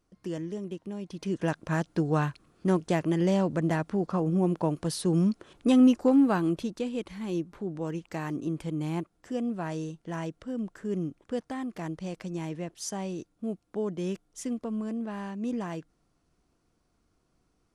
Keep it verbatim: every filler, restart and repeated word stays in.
เตือนเรื่องเด็กน้อยที่ถูกลักพาตัวนอกจากนั้นแล้วบรรดาผู้เข้าร่วมกองประชุมยังมีความหวังที่จะเฮ็ดให้ผู้บริการอินเทอร์เน็ตเคลื่อนไหวหลายเพิ่มขึ้นเพื่อต้านการแพร่ขยายเว็บไซต์รูปโป้เด็กซึ่งประเมินว่ามีหลาย